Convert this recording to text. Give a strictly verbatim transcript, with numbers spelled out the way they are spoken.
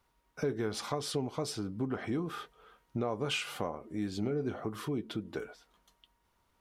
Argaz xasum xas d bu leḥyuf neɣ d aceffar yezmer ad iḥulfu i tudert.